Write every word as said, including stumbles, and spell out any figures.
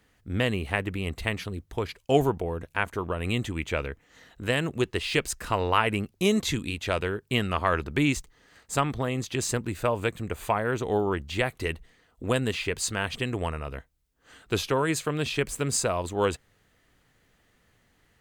Many had to be intentionally pushed overboard after running into each other. Then, with the ships colliding into each other in the heart of the beast, some planes just simply fell victim to fires or were ejected when the ships smashed into one another. The stories from the ships themselves were as